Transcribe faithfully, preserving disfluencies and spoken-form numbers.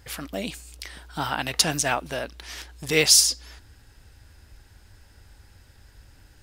differently. Uh, and it turns out that this